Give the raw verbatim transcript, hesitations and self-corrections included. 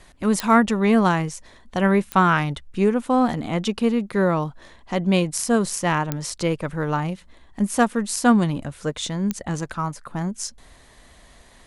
It was hard to realize that a refined, beautiful, and educated girl had made so sad a mistake of her life and suffered so many afflictions as a consequence.